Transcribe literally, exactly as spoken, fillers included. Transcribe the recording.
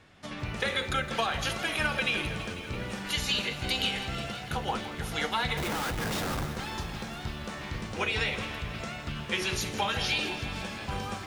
Take a good bite. Just pick it up and eat it. Just eat it. Dig in. Come on, wonderful. You're lagging behind yourself. What do you think? Is it spongy?